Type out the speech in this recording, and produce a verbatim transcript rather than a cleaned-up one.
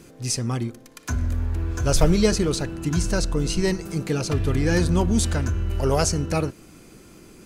dice Mario. Las familias y los activistas coinciden en que las autoridades no buscan o lo hacen tarde.